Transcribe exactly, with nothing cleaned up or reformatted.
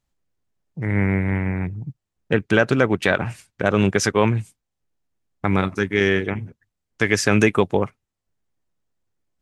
Mm, el plato y la cuchara. Claro, nunca se come. A menos de que, de que sean de icopor.